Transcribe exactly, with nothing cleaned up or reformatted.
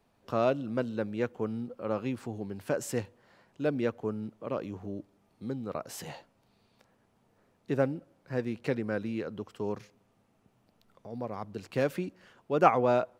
قال: من لم يكن رغيفه من فأسه لم يكن رأيه من رأسه. إذن هذه كلمة للدكتور عمر عبد الكافي ودعوة